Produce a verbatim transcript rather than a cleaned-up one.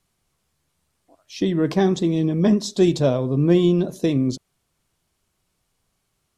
She recounting in immense detail the mean things